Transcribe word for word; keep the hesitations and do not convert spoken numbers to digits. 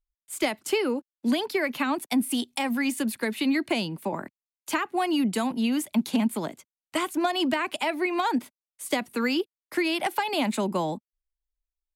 Step two, link your accounts and see every subscription you're paying for. Tap one you don't use and cancel it. That's money back every month. Step three, create a financial goal.